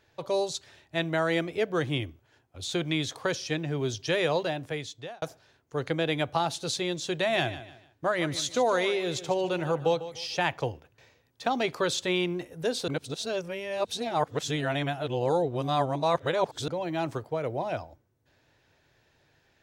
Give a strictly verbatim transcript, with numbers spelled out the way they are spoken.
and Mariam Ibrahim, a Sudanese Christian who was jailed and faced death for committing apostasy in Sudan. Mariam's story is told in her book, Shackled. Tell me, Christine, this is going on for quite a while.